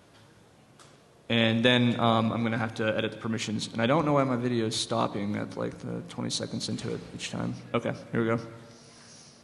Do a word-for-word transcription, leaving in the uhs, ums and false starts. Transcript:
And then um, I'm going to have to edit the permissions. And I don't know why my video is stopping at like the twenty seconds into it each time. Okay, here we go.